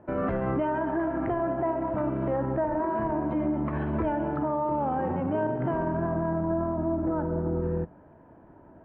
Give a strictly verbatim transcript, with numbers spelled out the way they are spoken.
Me arranca da sociedade, me acolhe, me acalma.